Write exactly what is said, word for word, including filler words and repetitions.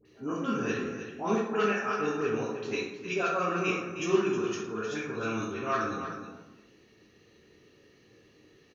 নতুন হয়েছে অমিক্রণের আতঙ্কের মধ্যে টিকাকরণ নিয়ে জরুরি বৈঠক করেছেন প্রধানমন্ত্রী নরেন্দ্র মোদী।